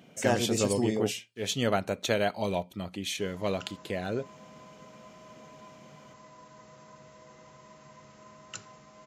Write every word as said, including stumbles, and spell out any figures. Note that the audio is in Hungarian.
és ez a logikus, és nyilván tehát csere alapnak is valaki kell.